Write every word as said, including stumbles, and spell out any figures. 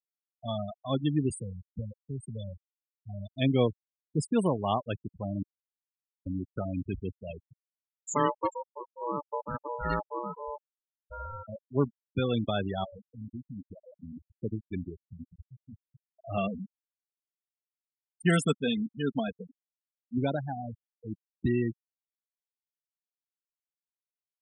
Uh, I'll give you this thing. First of all, uh, Ango, this feels a lot like you're planning and you're trying to just like. Uh, we're billing by the hour, so this is going to be expensive. Um, here's the thing. Here's my thing. You got to have a big